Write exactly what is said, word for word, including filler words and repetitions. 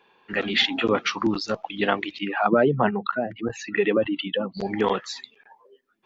kumenyekanisha ibyo bacuruza kugira ngo igihe habaye impanuka ntibasigare baririra mu myotsi